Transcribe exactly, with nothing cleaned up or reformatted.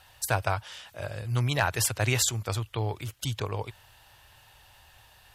è stata eh, nominata, è stata riassunta sotto il titolo